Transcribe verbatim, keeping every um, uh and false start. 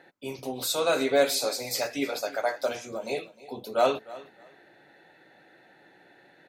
Impulsor de diverses iniciatives de caràcter juvenil, cultural.